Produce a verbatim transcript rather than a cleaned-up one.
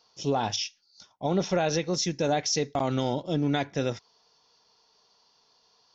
flaix, o una frase que el ciutadà accepta o no en un acte de fe.